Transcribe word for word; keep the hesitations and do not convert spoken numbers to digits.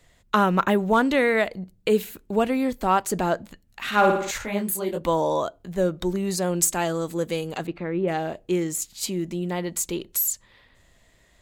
Um, I wonder if, what are your thoughts about how translatable the Blue Zone style of living of Icaria is to the United States?